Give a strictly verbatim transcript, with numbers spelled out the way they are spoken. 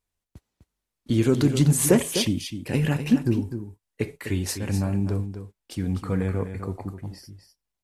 Iru do ĝin serĉi, kaj rapidu! ekkriis Fernando, kiun kolero ekokupis.